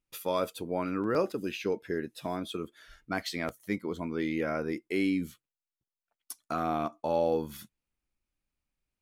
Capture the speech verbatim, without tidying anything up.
five to one in a relatively short period of time, sort of maxing out. I think it was on the uh, the eve uh, of